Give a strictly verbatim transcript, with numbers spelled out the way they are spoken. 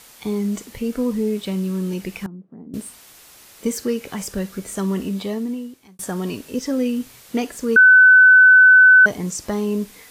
and people who genuinely become friends. This week I spoke with someone in Germany and someone in Italy. Next week and Spain.